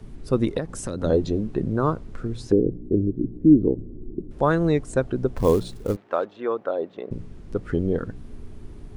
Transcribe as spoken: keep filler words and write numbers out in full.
So the exiled Daijin did not persist in his refusal, but finally accepted the post of Dajio Daijin, the premier.